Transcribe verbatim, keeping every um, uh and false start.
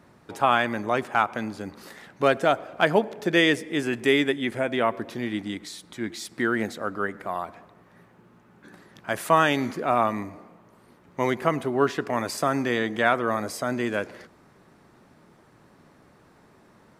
the time and life happens. And But uh, I hope today is, is a day that you've had the opportunity to, ex- to experience our great God. I find um, when we come to worship on a Sunday and gather on a Sunday that